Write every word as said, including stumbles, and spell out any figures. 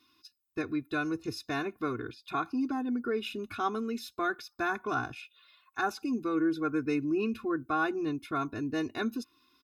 that we've done with Hispanic voters, talking about immigration commonly sparks backlash. Asking voters whether they lean toward Biden and Trump and then emphasize